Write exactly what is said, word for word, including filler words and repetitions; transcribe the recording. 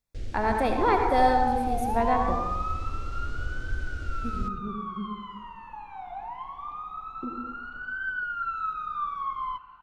Anota aí. Não é tão difícil, vai dar bom.